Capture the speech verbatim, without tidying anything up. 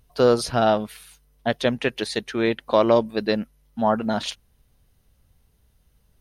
Authors have attempted to situate Kolob within modern Australia.